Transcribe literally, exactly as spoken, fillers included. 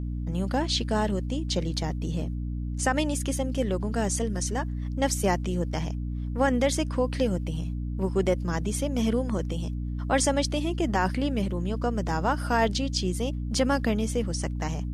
پریشانیوں کا شکار ہوتی چلی جاتی ہے۔ سامعین، اس قسم کے لوگوں کا اصل مسئلہ نفسیاتی ہوتا ہے۔ وہ اندر سے کھوکھلے ہوتے ہیں، وہ خود اعتمادی سے محروم ہوتے ہیں اور سمجھتے ہیں کہ داخلی محرومیوں کا مداوع خارجی چیزیں جمع کرنے سے ہو سکتا ہے۔